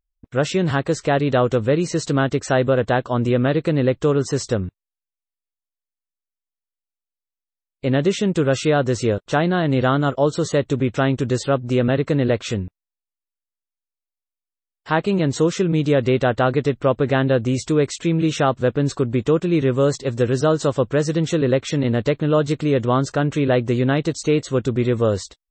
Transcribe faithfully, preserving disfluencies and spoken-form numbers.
Russian hackers carried out a very systematic cyber attack on the American electoral system. In addition to Russia this year, China and Iran are also said to be trying to disrupt the American election. Hacking and social media data targeted propaganda. These two extremely sharp weapons could be totally reversed if the results of a presidential election in a technologically advanced country like the United States were to be reversed.